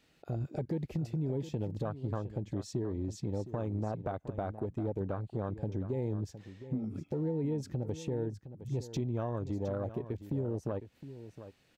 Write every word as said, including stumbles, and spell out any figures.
Uh, a good continuation of the Donkey Kong Country series, you know, playing that back-to-back with the other Donkey Kong Country games, like, there really is kind of a shared, I guess, genealogy there. Like, it, it feels like